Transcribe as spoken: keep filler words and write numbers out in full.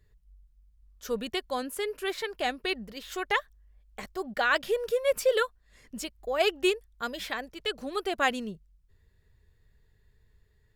ছবিতে কনসেনট্রেশন ক্যাম্পের দৃশ্যটা এত গা ঘিনঘিনে ছিল যে কয়েকদিন আমি শান্তিতে ঘুমোতে পারিনি।